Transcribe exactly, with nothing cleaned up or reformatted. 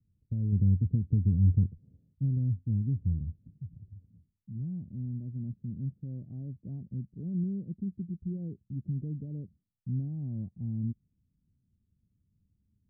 I would uh, just take figure enter it. And uh, yeah, you'll find out. Yeah, and as I mentioned in the intro, I've got a brand new acoustic E P out. You can go get it now. Um,